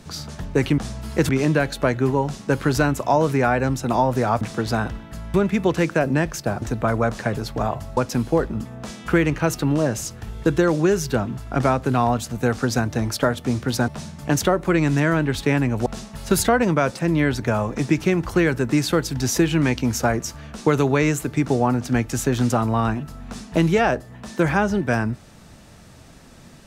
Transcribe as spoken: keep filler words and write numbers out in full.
that can it's be indexed by Google that presents all of the items and all of the options to present. When people take that next step, it's by WebKite as well. What's important? Creating custom lists that their wisdom about the knowledge that they're presenting starts being presented and start putting in their understanding of what. So starting about ten years ago, it became clear that these sorts of decision-making sites were the ways that people wanted to make decisions online. And yet, there hasn't been